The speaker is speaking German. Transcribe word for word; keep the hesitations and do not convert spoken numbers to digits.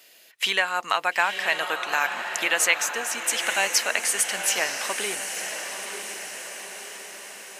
Viele haben aber gar keine Rücklagen. Jeder Sechste sieht sich bereits vor existenziellen Problemen.